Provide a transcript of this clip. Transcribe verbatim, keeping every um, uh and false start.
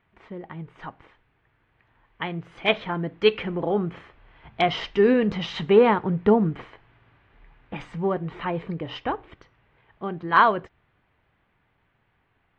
Zopf. Ein Zecher mit dickem Rumpf, er stöhnte schwer und dumpf. Es wurden Pfeifen gestopft und laut